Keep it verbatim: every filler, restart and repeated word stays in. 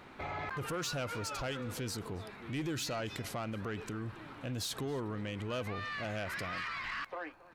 The first half was tight and physical. Neither side could find the breakthrough, and the score remained level at halftime. Three.